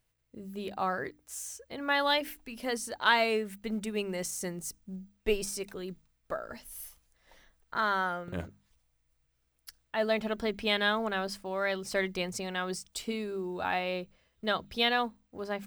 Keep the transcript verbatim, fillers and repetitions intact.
the arts in my life because I've been doing this since basically birth. Um, yeah. I learned how to play piano when I was four. I started dancing when I was two. I no piano was I